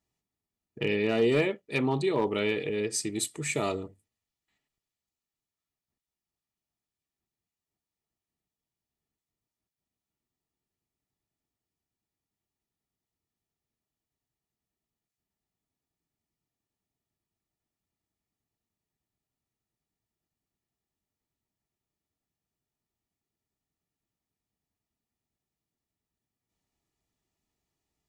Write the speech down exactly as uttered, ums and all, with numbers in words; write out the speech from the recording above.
É, aí é, é mão de obra, é, é serviço puxado.